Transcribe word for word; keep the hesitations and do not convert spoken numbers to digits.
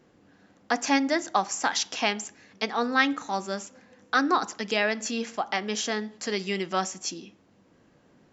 attendance of such camps and online courses are not a guarantee for admission to the university